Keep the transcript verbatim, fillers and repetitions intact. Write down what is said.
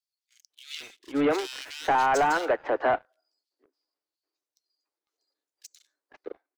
यूयं शालां गच्छथ।